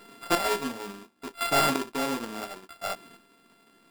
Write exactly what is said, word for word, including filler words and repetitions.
cardinally, it sounded better than I was having.